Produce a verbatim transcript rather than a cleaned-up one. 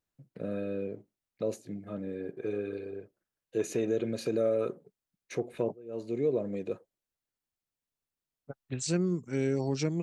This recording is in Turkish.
Eee, nasıl diyeyim, hani, eee, essay'leri mesela çok fazla yazdırıyorlar mıydı? Bizim e, hocamız